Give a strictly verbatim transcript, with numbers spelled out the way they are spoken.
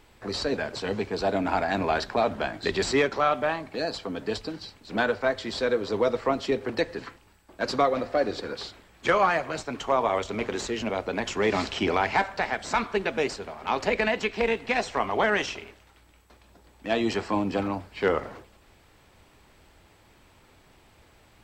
We say that, sir, because I don't know how to analyze cloud banks. Did you see a cloud bank? Yes, from a distance. As a matter of fact, she said it was the weather front she had predicted. That's about when the fighters hit us. Joe, I have less than twelve hours to make a decision about the next raid on Kiel. I have to have something to base it on. I'll take an educated guess from her. Where is she? May I use your phone, General? Sure.